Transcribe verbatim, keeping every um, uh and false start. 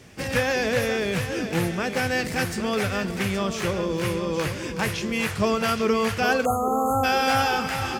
اومدن ختم الانبیا شد، حک میکنم رو قلبم